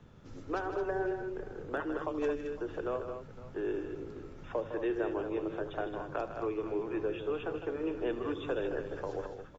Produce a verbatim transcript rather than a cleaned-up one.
معمولا من میخوام یه به اصطلاح فاصله زمانی مثلا چند ماه قبل رو یه مروری داشته باشم که ببینیم امروز چرا این اتفاق افتاد.